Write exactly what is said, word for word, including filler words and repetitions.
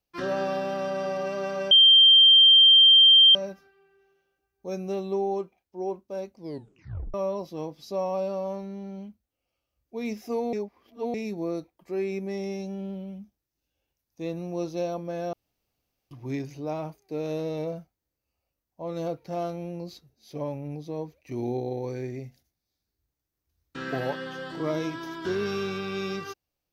When the Lord brought back the Isles of Zion, we thought we were dreaming. Then was our mouth with laughter, on our tongues songs of joy. What great deeds